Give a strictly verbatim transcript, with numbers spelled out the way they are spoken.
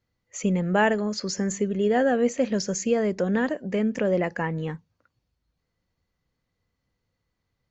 Sin embargo, su sensibilidad a veces los hacía detonar dentro de la caña.